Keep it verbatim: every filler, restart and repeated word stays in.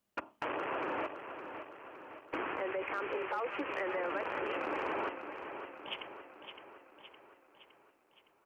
And they come in pouches and they're wet.